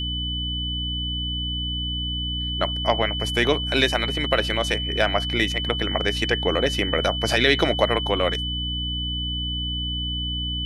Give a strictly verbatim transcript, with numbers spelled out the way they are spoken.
No, ah, bueno, pues te digo, el de Sanar sí me pareció, no sé, además que le dicen creo que el mar de siete colores y en verdad, pues ahí le vi como cuatro colores.